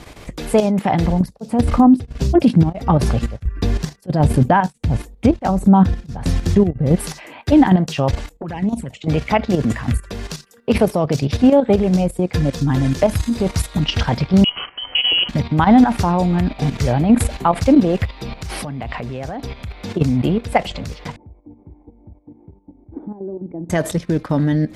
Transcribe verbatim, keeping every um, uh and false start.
zähen Veränderungsprozess kommst und dich neu ausrichtest, sodass du das, was dich ausmacht, was du willst, in einem Job oder einer Selbstständigkeit leben kannst. Ich versorge dich hier regelmäßig mit meinen besten Tipps und Strategien, mit meinen Erfahrungen und Learnings auf dem Weg von der Karriere in die Selbstständigkeit. Hallo und ganz herzlich willkommen